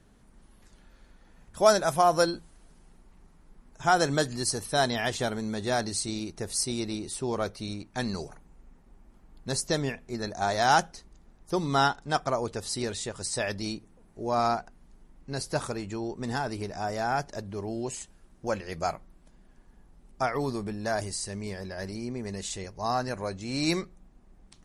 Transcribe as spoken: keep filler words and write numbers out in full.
إخواني الأفاضل، هذا المجلس الثاني عشر من مجالس تفسير سورة النور. نستمع إلى الآيات ثم نقرأ تفسير الشيخ السعدي ونستخرج من هذه الآيات الدروس والعبر. أعوذ بالله السميع العليم من الشيطان الرجيم.